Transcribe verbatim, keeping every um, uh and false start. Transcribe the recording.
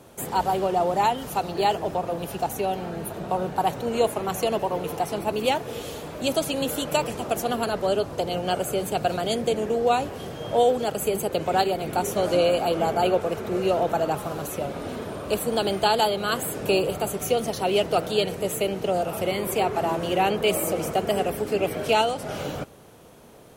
Arraigo laboral, familiar o por reunificación, por, para estudio, formación o por reunificación familiar. Y esto significa que estas personas van a poder obtener una residencia permanente en Uruguay o una residencia temporaria en el caso del arraigo por estudio o para la formación. Es fundamental, además, que esta sección se haya abierto aquí en este centro de referencia para migrantes, solicitantes de refugio y refugiados.